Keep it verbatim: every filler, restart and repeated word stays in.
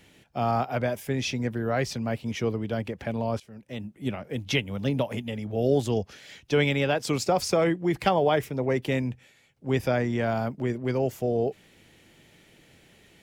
uh, about finishing every race and making sure that we don't get penalised for, and, you know, and genuinely not hitting any walls or doing any of that sort of stuff. So we've come away from the weekend with a uh, with with all four